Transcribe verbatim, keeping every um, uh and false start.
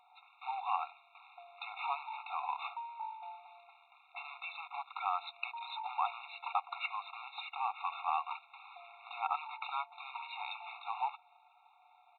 Move on. Telefon wieder auf. In diesem Podcast geht es um ein nicht abgeschlossenes Strafverfahren. Der Angeklagte Michael Peterhoff